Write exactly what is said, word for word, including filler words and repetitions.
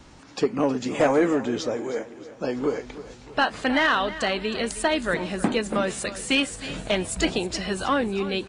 technology, however it is they work, they work. But for now, Davey is savouring his Gizmo success and sticking to his own unique